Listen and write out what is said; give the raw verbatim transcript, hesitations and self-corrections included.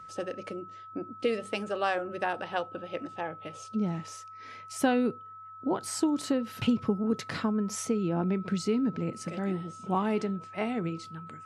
so that they can do the things alone without the help of a hypnotherapist. Yes. So what sort of people would come and see you? I mean, presumably it's a Goodness. very wide and varied number of